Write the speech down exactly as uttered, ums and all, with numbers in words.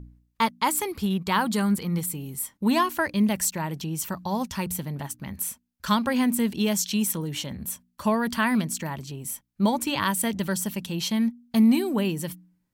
At S and P Dow Jones Indices, we offer index strategies for all types of investments, comprehensive E S G solutions, core retirement strategies, multi-asset diversification, and new ways of